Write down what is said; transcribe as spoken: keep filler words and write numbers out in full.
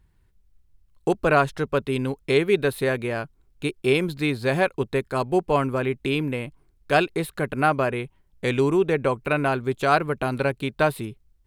ਉਪ ਰਾਸ਼ਟਰਪਤੀ ਨੂੰ ਇਹ ਵੀ ਦੱਸਿਆ ਗਿਆ ਕਿ ਏਮਸ ਦੀ ਜ਼ਹਿਰ ਉੱਤੇ ਕਾਬੂ ਪਾਉਣ ਵਾਲੀ ਟੀਮ ਨੇ ਕੱਲ੍ਹ ਇਸ ਘਟਨਾ ਬਾਰੇ ਏਲੁਰੂ ਦੇ ਡਾਕਟਰਾਂ ਨਾਲ ਵਿਚਾਰ ਵਟਾਂਦਰਾ ਕੀਤਾ ਸੀ।